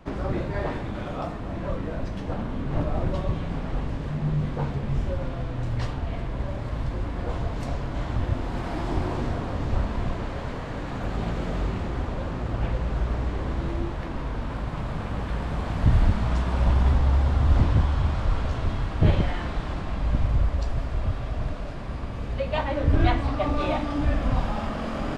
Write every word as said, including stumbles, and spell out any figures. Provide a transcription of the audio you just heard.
Liga hay được